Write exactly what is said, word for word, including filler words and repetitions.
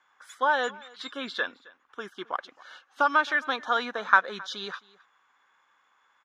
Sledge-education. Please keep watching. Some mushers might tell you they have a G